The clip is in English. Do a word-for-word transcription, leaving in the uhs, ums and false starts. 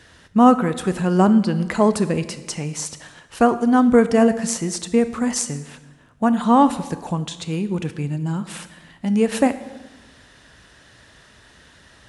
Margaret, with her London cultivated taste, felt the number of delicacies to be oppressive. One half of the quantity would have been enough, and the effect